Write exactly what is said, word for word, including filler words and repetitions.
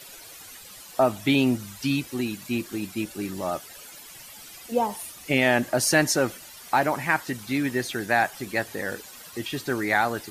of being deeply, deeply, deeply loved. Yes. And a sense of, I don't have to do this or that to get there. It's just a reality.